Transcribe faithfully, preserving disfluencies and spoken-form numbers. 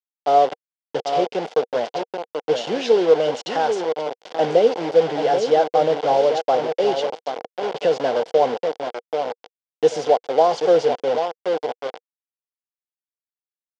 of the taken for granted, which usually remains tacit, and may even be as yet unacknowledged by the agent, because never formulated. This is what philosophers and